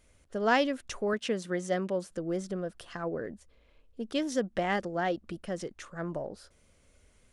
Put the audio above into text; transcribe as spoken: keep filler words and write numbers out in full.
The light of torches resembles the wisdom of cowards. It gives a bad light because it trembles.